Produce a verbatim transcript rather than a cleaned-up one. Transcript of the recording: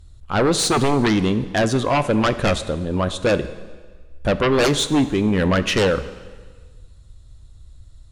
I was sitting reading, as is often my custom, in my study. Pepper lay sleeping near my chair.